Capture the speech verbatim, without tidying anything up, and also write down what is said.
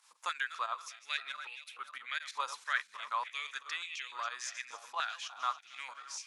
Thunderclouds, lightning bolts would be much less frightening, although the danger lies in the flash, not the noise.